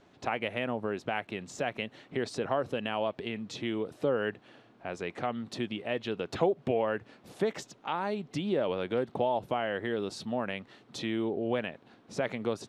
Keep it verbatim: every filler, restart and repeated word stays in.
Tyga Hanover is back in second. Here's Siddhartha now up into third as they come to the edge of the tote board. Fixed Idea with a good qualifier here this morning to win it. Second goes to